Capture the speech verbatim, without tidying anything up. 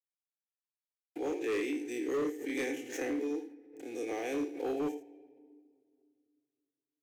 One day, the earth began to tremble, and the Nile over